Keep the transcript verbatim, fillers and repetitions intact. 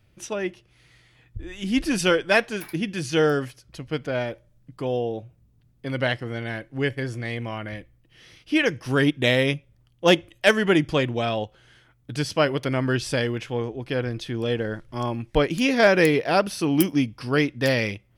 It's like he deserved that. De- he deserved to put that goal in the back of the net with his name on it. He had a great day. Like, everybody played well, despite what the numbers say, which we'll we'll get into later. Um, but he had a absolutely great day.